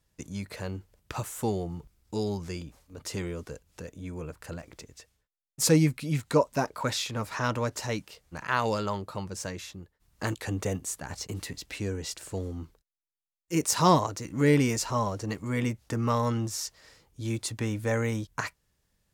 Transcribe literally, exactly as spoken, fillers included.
that you can perform all the material that, that you will have collected. So you've you've got that question of how do I take an hour-long conversation and condense that into its purest form. It's hard, it really is hard, and it really demands you to be very